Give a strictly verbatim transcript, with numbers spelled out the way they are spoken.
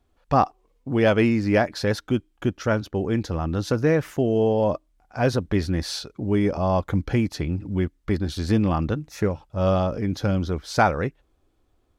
but we have easy access, good good transport into London. So therefore, as a business, we are competing with businesses in London, sure, uh, in terms of salary.